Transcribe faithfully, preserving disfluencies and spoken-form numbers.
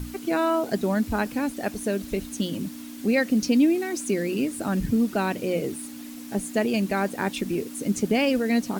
Heck y'all, Adorned Podcast, episode fifteen. We are continuing our series on who God is, a study in God's attributes. And today we're going to talk